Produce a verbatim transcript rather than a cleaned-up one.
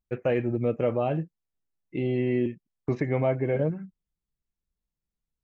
ter saído do meu trabalho e consegui uma grana.